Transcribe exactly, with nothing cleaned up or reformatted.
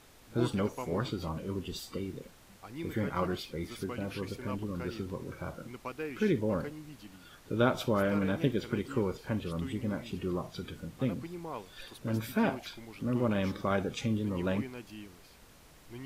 There's no forces on it, it would just stay there. If you're in outer space, for example, with a pendulum, this is what would happen. Pretty boring. So that's why, I mean, I think it's pretty cool with pendulums. You can actually do lots of different things. And in fact, remember when I implied that changing the length